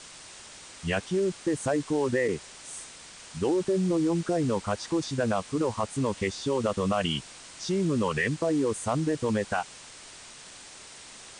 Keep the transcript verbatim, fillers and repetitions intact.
野球って最高です。同点のよんかいの勝ち越しだがプロ初の決勝打となり、チームの連敗をさんで止めた。